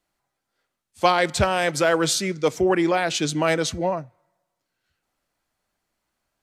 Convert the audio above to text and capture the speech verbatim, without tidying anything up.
Five times I received the forty lashes minus one.